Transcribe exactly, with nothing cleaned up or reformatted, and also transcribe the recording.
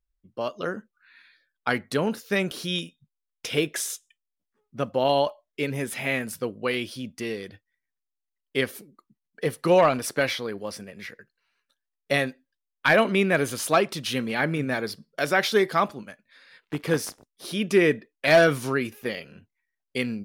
Butler. I don't think he takes the ball in his hands the way he did if if Goran especially wasn't injured. And I don't mean that as a slight to Jimmy. I mean that as, as actually a compliment, because he did everything in